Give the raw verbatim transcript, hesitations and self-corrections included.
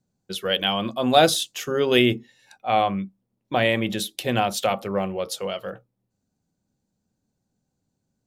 is right now, and unless truly um, Miami just cannot stop the run whatsoever.